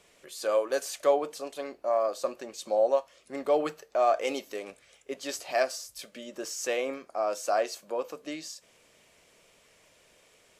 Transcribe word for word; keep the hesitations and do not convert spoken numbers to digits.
So let's go with something uh, something smaller. You can go with uh, anything. It just has to be the same uh, size for both of these.